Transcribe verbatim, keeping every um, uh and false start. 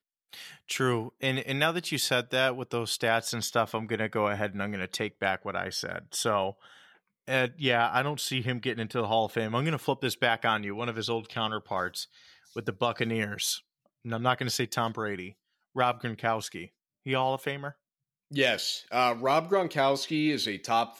True. And and now that you said that with those stats and stuff, I'm going to go ahead and I'm going to take back what I said. So, uh, yeah, I don't see him getting into the Hall of Fame. I'm going to flip this back on you. One of his old counterparts with the Buccaneers. And I'm not going to say Tom Brady. Rob Gronkowski. He a Hall of Famer? Yes. Uh, Rob Gronkowski is a top